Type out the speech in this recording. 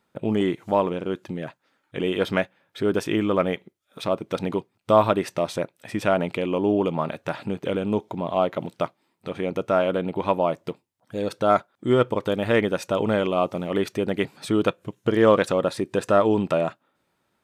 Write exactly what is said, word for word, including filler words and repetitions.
uni-valverytmiä. Eli jos me syötäisiin illalla, niin saatettaisiin niinku tahdistaa se sisäinen kello luulemaan, että nyt ei ole nukkumaan aika, mutta tosiaan tätä ei ole niinku havaittu. Ja jos tämä yöproteiini heikentäisi sitä unenlaatua, niin olisi tietenkin syytä priorisoida sitten sitä unta ja